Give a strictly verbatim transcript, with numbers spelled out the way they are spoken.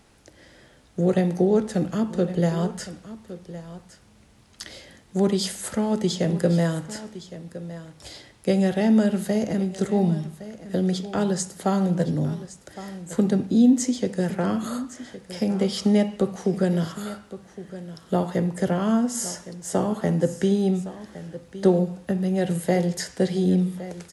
Hvor en går til en appelblad, hvor ich fra dich hem gemerkt, gänge remmer wie em drum, weil mich alles dwangde nun. Von dem einzige Gerach ging dich net bekuge nach. Lag im Gras, sag in de Beam, do in meiner Welt daheim.